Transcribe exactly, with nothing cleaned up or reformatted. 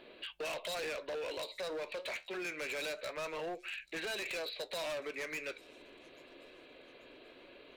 وأعطائه ضوء الأخضر وفتح كل المجالات أمامه. لذلك استطاع بنيامين